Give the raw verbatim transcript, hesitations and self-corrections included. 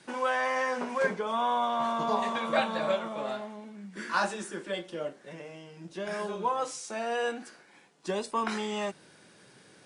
When we're gone. Jag syns i fläckjörn. Angel was sent just for me.